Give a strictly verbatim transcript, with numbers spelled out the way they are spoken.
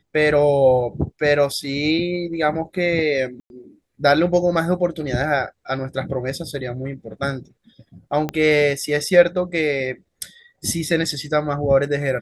pero, pero sí, digamos que darle un poco más de oportunidades a, a nuestras promesas sería muy importante. Aunque sí es cierto que sí se necesitan más jugadores de jerarquía